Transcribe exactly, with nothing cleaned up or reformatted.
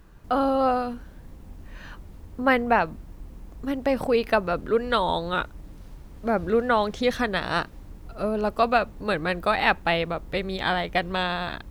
เออมันแบบมันไปคุยกับแบบรุ่นน้องอะแบบรุ่นน้องที่คณะเออแล้วก็แบบเหมือนมันก็แอบไปแบบไปมีอะไรกันมา